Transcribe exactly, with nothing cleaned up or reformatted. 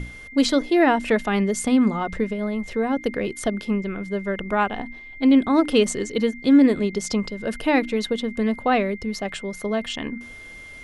We shall hereafter find the same law prevailing throughout the great subkingdom of the vertebrata, and in all cases it is eminently distinctive of characters which have been acquired through sexual selection.